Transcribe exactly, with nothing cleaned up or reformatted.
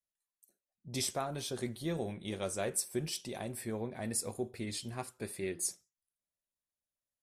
Die spanische Regierung ihrerseits wünscht die Einführung eines europäischen Haftbefehls.